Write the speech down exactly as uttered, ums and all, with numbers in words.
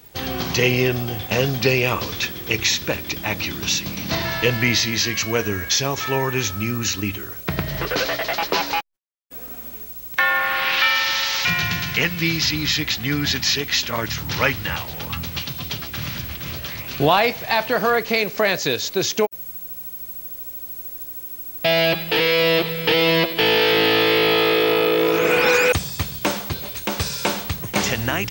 Day in and day out, expect accuracy. N B C six Weather, South Florida's news leader. N B C six News at six starts right now. Life after Hurricane Francis. The story. Tonight.